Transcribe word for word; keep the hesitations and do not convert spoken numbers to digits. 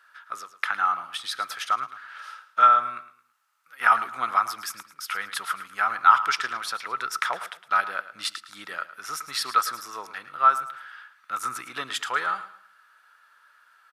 Also, keine Ahnung, habe ich nicht ganz verstanden. Ähm, ja, und irgendwann waren sie so ein bisschen strange, so von wegen, ja, mit Nachbestellung habe ich gesagt, Leute, es kauft leider nicht jeder. Es ist nicht so, dass sie uns das aus den Händen reißen. Dann sind sie elendig teuer.